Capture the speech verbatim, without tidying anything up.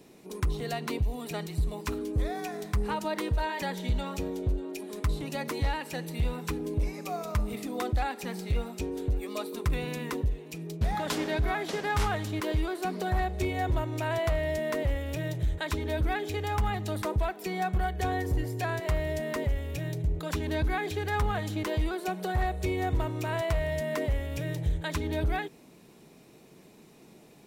She like the booze and the smoke. Her body bad as she know. She get the access to you. If you want access to you, you must to pay. Cause she the grind, she the wine, she the use up to happy and mama, eh. And she the grind, she the wine to support your brother and sister, eh. Cause she the grind, she the wine, she the use up to happy and mama, eh. And she the grind.